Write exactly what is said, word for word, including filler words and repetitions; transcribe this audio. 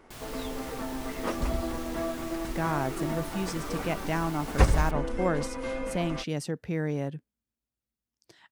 gods and refuses to get down off her saddled horse, saying she has her period.